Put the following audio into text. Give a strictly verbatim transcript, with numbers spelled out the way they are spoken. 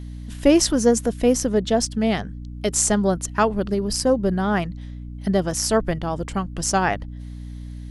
The face was as the face of a just man. Its semblance outwardly was so benign, and of a serpent all the trunk beside.